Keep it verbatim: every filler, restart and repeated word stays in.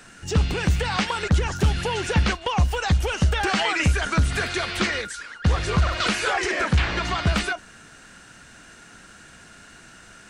Just pissed out, money cash no fools at the bar for that crystal. The eighty-seven stick up kids. What you have to say? Get the f*** about that stuff.